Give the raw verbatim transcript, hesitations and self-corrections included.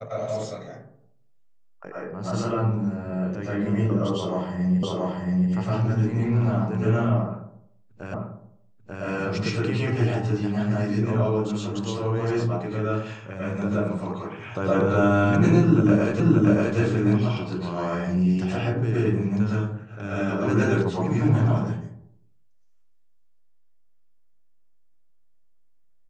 توصل يعني. طيب مثلا آه، ده جميل أوي بصراحة، يعني بصراحة يعني فاحنا الاتنين عندنا آه، مشتركين في الحتة دي، إن إحنا عايزين أول ما نوصل لمستوى كويس بعد كده آه، نبدأ نفكر. طيب آه، من الأهداف الأهداف اللي أنت حاططها، يعني تحب إن أنت آه، ولادك يطلعوا بيهم هنا ولا هنا؟